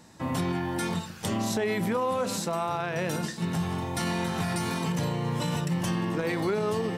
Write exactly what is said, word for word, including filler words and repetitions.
Save your sighs, they will